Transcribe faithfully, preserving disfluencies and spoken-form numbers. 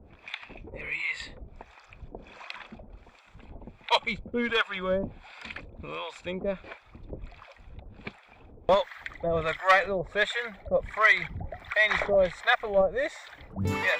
There he is. Oh, he's food everywhere. A little stinker. Well, that was a great little session. Got three handy sized snapper like this. About